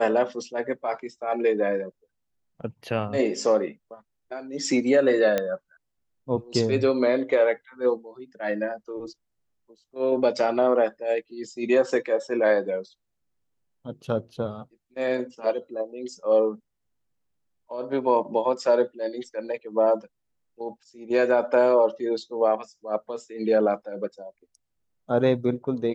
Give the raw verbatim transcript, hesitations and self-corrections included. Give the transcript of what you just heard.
पहला फुसला के पाकिस्तान ले जाया जाता अच्छा। है। नहीं सॉरी, पाकिस्तान नहीं, सीरिया ले जाया जाता है। तो ओके। उसपे जो मेन कैरेक्टर है वो मोहित रायना है, तो उस, उसको बचाना रहता है कि सीरिया से कैसे लाया जाए उसको। अच्छा अच्छा। इतने सारे प्लानिंग्स और और भी बहुत बहुत सारे प्लानिंग्स करने के बाद वो सीरिया जाता है और फिर उसको वापस वापस इंडिया लाता है बचा के। अरे बिल्कुल